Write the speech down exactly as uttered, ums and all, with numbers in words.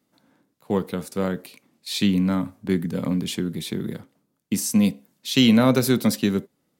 kolkraftverk Kina byggde under tjugo tjugo. I snitt. Kina har dessutom skrivit